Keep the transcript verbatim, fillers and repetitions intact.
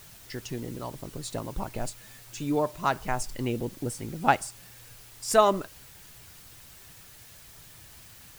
or TuneIn and all the fun places to download podcasts to your podcast-enabled listening device. Some